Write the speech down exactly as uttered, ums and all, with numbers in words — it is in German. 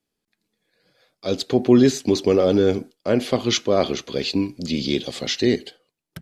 Als Populist muss man eine einfache Sprache sprechen, die jeder versteht.